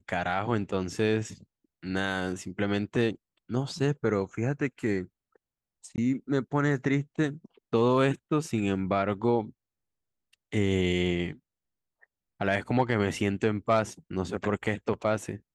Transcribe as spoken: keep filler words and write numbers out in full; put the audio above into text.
Carajo, entonces, nada, simplemente, no sé, pero fíjate que sí me pone triste todo esto, sin embargo, eh, a la vez como que me siento en paz, no sé por qué esto pase.